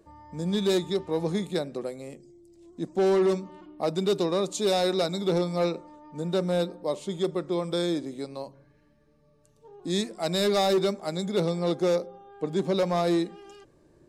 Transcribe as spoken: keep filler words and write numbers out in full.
നിന്നിലേക്ക് പ്രവഹിക്കാൻ തുടങ്ങി. ഇപ്പോഴും അതിന്റെ തുടർച്ചയായുള്ള അനുഗ്രഹങ്ങൾ നിന്റെ മേൽ വർഷിക്കപ്പെട്ടുകൊണ്ടേയിരിക്കുന്നു. ഈ അനേകായിരം അനുഗ്രഹങ്ങൾക്ക് പ്രതിഫലമായി